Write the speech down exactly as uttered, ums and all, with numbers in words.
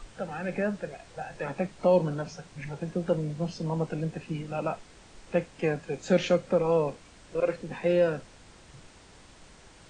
انت معانا كده انت لا انت محتاج تطور من نفسك، مش محتاج تفضل من نفس النمط اللي انت فيه، لا لا محتاج تسيرش اكتر. اه تغير افتتاحيه